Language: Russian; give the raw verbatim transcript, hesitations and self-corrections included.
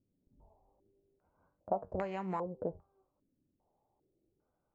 как твоя мамка?